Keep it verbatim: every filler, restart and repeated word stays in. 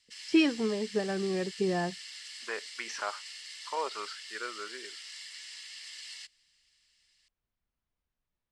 Chismes de la universidad. De visajosos, ¿quieres decir?